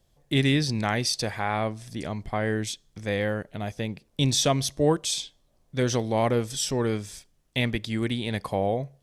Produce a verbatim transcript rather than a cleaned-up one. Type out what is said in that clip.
It is nice to have the umpires there, and I think in some sports, there's a lot of sort of ambiguity in a call.